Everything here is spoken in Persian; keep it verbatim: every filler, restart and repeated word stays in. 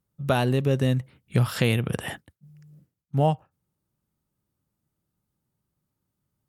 بله بدن یا خیر بدن. ما